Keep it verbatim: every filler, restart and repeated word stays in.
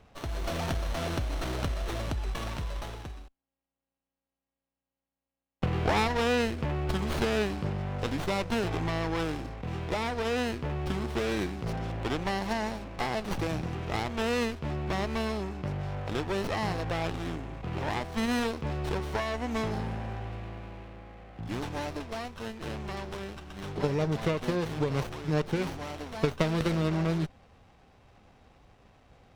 One way to say, at least I do it my way. One way to face, but in my heart I understand. I made my move, and it was all about you. Now I feel so far removed. You are the one thing in my way. Hola muchachos, buenas noches. Estamos de nuevo en una